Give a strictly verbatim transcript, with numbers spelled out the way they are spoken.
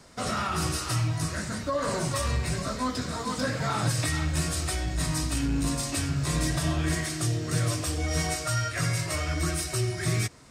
El toro, esta noche estamos cerca.